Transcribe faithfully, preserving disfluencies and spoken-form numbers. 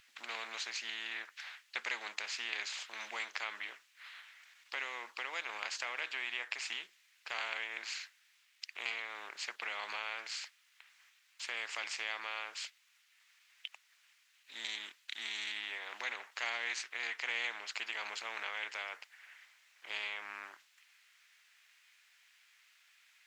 No, no sé si te preguntas si es un buen cambio. Pero, pero bueno, hasta ahora yo diría que sí. Cada vez eh, se prueba más, se falsea más. Y, y eh, bueno, cada vez eh, creemos que llegamos a una verdad eh,